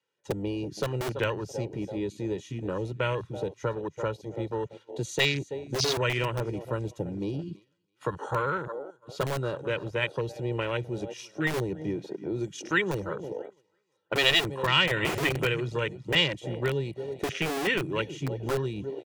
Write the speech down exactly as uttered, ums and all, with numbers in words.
to me, someone who's dealt with C P T S D that she knows about, who's had trouble with trusting people, to say this is why you don't have any friends to me, from her, someone that, that was that close to me in my life, was extremely abusive. It was extremely hurtful. I mean, I didn't cry or anything, but it was like, man, she really, because she knew, like, she really